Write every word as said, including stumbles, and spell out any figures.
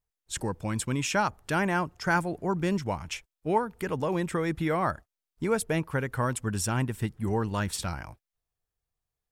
Score points when you shop, dine out, travel, or binge watch. Or get a low intro A P R. U S Bank credit cards were designed to fit your lifestyle.